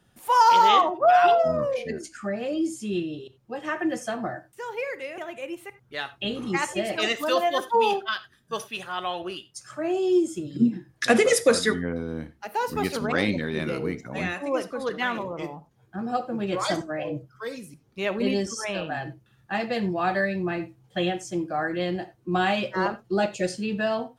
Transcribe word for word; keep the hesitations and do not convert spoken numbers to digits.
Fall! Wow. It's crazy. What happened to summer? Still here, dude. Like eighty-six. Yeah. eighty-six. And it's still supposed to be hot. Supposed to be hot all week. It's crazy. I think it's supposed to. Gonna, I thought it's supposed get to some rain, rain near the end of the week. Yeah, I think it's supposed to cool it down a little. I'm hoping we get some rain. Crazy. Yeah, we it need is rain. So bad. I've been watering my plants and garden. My yeah. electricity bill